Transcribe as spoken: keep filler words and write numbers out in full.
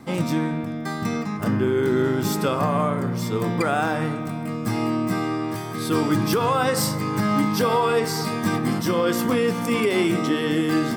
Stranger under a star so bright. So rejoice, rejoice, rejoice with the ages.